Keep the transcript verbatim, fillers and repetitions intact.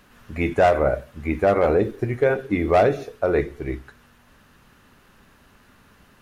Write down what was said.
Guitarra, guitarra elèctrica i baix elèctric.